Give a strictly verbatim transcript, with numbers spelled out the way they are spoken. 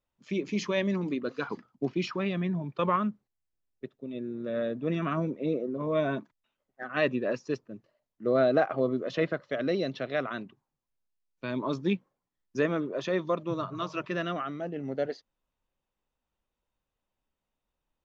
في في شويه منهم بيبجحوا، وفي شويه منهم طبعا بتكون الدنيا معاهم ايه اللي هو عادي، ده اسيستنت، اللي هو لا هو بيبقى شايفك فعليا شغال عنده، فاهم قصدي؟ زي ما بيبقى شايف برضو نظره كده نوعا ما للمدرس